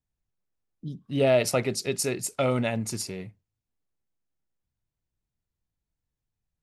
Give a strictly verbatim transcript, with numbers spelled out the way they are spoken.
Y- Yeah, it's like it's it's its own entity.